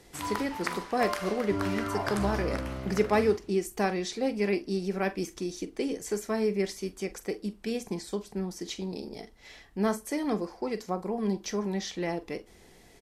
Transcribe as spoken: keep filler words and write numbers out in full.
лет выступает в роли певицы кабаре, где поет и старые шлягеры, и европейские хиты со своей версией текста, и песни собственного сочинения. На сцену выходит в огромной черной шляпе